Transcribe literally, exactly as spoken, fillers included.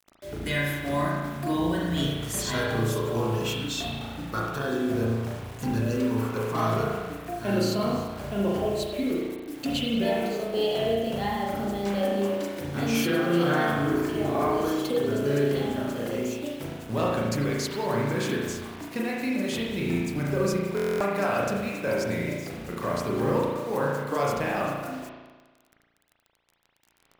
Therefore, go and make disciples of all nations, baptizing them in the name of the Father, and the Son, and the Holy Spirit, teaching them to obey everything I have commanded you. And surely I am with you always to the very end of the age. Welcome to Exploring Missions, connecting mission needs with those equipped by God to meet those needs, across the world or across town.